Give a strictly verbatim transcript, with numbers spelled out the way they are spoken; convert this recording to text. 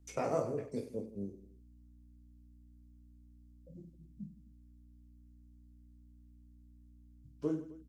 Tá. Pois